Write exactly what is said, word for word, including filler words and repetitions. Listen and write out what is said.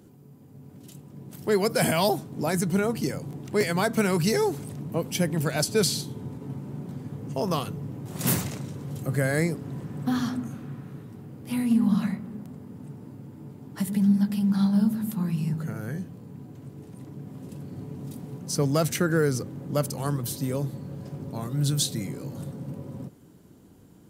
Wait, what the hell? Lines of Pinocchio. Wait, am I Pinocchio? Oh, checking for Estes. Hold on. Okay. Ah, there you are. I've been looking all over for you. Okay. So left trigger is left arm of steel. Arms of steel.